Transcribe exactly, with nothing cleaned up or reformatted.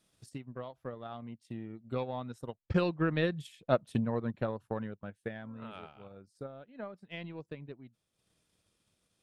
Stephen Brault, for allowing me to go on this little pilgrimage up to Northern California with my family. Ah. It was, uh, you know, it's an annual thing that we